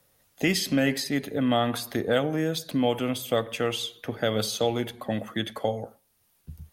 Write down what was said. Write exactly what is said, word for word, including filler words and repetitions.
This makes it amongst the earliest modern structures to have a solid concrete core.